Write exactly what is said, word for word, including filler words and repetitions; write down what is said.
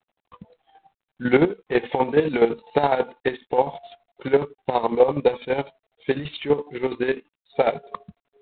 Le est fondé le Saad Esporte Club par l'homme d'affaires Felicio José Saad.